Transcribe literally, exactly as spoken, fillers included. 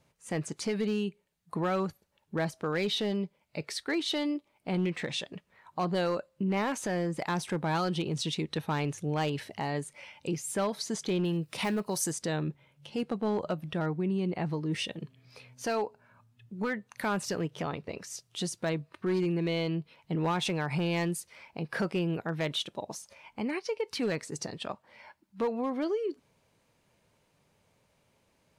sensitivity, growth, respiration, excretion, and nutrition. Although NASA's Astrobiology Institute defines life as a self-sustaining chemical system capable of Darwinian evolution. So we're constantly killing things just by breathing them in and washing our hands and cooking our vegetables. And not to get too existential, but we're really